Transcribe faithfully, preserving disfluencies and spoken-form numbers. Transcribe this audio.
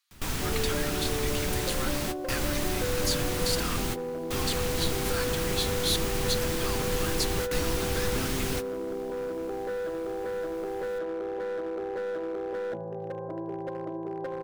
Work tirelessly to keep things running. Everything that's in will stop. Hospitals, factories, schools, and power plants, they all depend on you.